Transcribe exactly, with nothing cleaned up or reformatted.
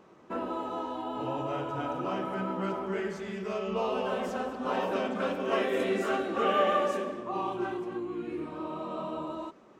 All that hath life and breath, praise ye the Lord. All that hath life and breath, praise ye the Lord.